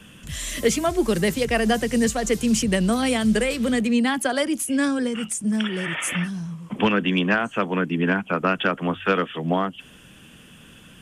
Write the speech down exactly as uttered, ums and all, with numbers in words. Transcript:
Și mă bucur de fiecare dată când își face timp și de noi. Andrei, bună dimineața, let it snow, let it snow, let it snow. Bună dimineața, bună dimineața, da, ce atmosferă frumoasă.